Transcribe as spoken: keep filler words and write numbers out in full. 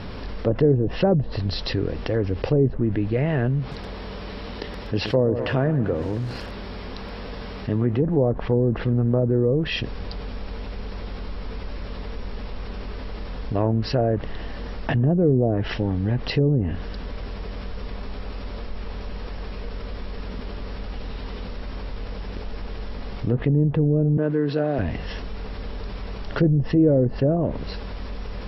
but there's a substance to it. There's a place we began as far as time goes, and we did walk forward from the Mother Ocean alongside another life form, reptilian. Looking into one another's eyes. Couldn't see ourselves.